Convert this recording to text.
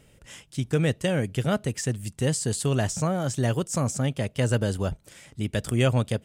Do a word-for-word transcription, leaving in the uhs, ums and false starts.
qui commettait un grand excès de vitesse sur la, cent, la route cent cinq à Casabazois. Les patrouilleurs ont capté